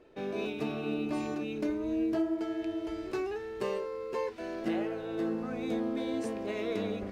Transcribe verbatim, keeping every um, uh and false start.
Every mistake